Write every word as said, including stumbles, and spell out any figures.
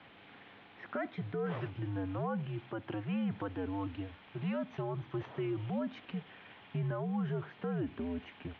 Скачет дождик длинноногий по траве и по дороге. Вьется он в пустые бочки и на ужах ставит точки.